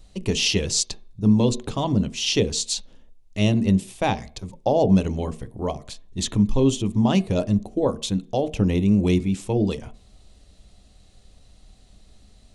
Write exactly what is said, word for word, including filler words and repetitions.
Like a schist, the most common of schists, and in fact of all metamorphic rocks, is composed of mica and quartz in alternating wavy folia.